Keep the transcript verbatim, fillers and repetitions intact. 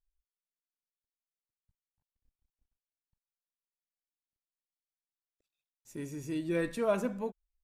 Sí, sí, sí. Yo de hecho hace poco